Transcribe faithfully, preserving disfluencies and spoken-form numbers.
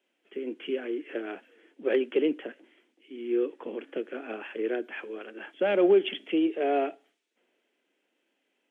intii ay wacyigelinta iyo ka hortaga xayiraadda xawaaladaha saara way jirtay